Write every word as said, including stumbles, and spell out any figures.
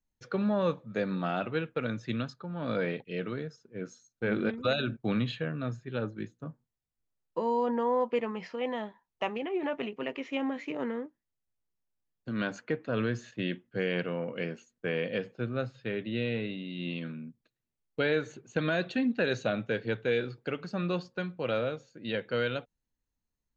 Es como de Marvel, pero en sí no es como de héroes. Es, es, es la Mm. del Punisher, no sé si la has visto. Oh, no, pero me suena. También hay una película que se llama así, ¿o no? Se me hace que tal vez sí, pero este, esta es la serie y mm, pues se me ha hecho interesante, fíjate, es- creo que son dos temporadas y acabé la